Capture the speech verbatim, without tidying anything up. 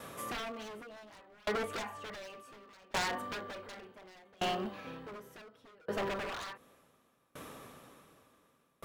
so amazing. I wore this yesterday to my dad's birthday party dinner thing. It was so cute. It was like a little